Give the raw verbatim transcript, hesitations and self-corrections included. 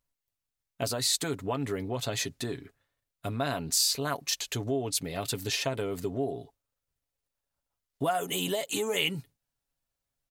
As I stood wondering what I should do, a man slouched towards me out of the shadow of the wall. "Won't he let you in?"